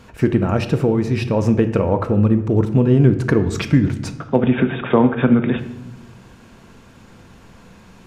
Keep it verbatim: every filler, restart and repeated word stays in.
Für die meisten von uns ist das ein Betrag, den man im Portemonnaie nicht gross spürt. Aber die fünfzig Franken ermöglicht